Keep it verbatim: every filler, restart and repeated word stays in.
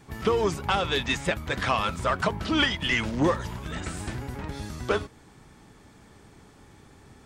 Those other Decepticons are completely worthless. But